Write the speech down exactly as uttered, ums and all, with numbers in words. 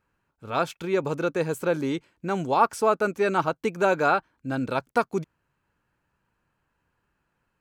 ರಾಷ್ಟ್ರೀಯ ಭದ್ರತೆ ಹೆಸ್ರಲ್ಲಿ ನಮ್ ವಾಕ್ ಸ್ವಾತಂತ್ರ್ಯನ ಹತ್ತಿಕ್ಕ್ದಾಗ ನನ್ ರಕ್ತ ಕುದಿ